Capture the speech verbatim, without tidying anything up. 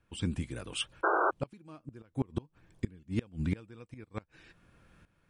centígrados. La firma del acuerdo en el Día Mundial de la Tierra